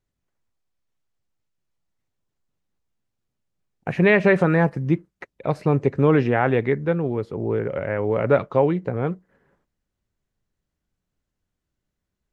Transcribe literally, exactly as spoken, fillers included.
عشان هي شايفة ان هي هتديك اصلا تكنولوجيا عالية جدا و... و... واداء قوي. تمام.